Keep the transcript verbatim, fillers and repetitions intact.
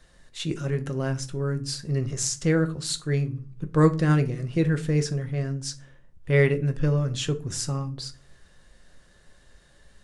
She uttered the last words in an hysterical scream, but broke down again, hid her face in her hands, buried it in the pillow, and shook with sobs.